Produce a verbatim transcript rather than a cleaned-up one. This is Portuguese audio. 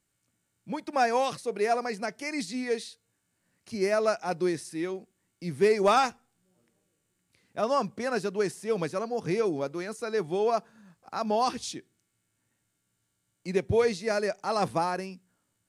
muito maior sobre ela, mas naqueles dias que ela adoeceu e veio a... Ela não apenas adoeceu, mas ela morreu. A doença levou-a à morte. E depois de a lavarem